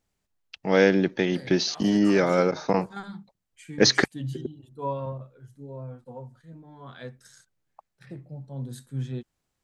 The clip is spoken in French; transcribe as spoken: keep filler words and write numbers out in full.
Ouais, les péripéties à la fin. Hein, tu, Est-ce que tu te dis, je dois, je dois, je dois vraiment être très content de ce que j'ai.